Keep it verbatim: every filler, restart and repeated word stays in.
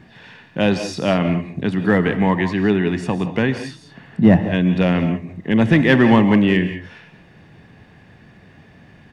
as um, as we grow a bit more, gives you a really, really solid base. Yeah. And um, and I think everyone, when you